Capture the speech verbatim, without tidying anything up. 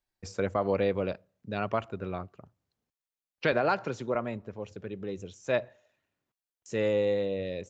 essere favorevole da una parte e dall'altra. Cioè dall'altra sicuramente forse per i Blazers, se, se,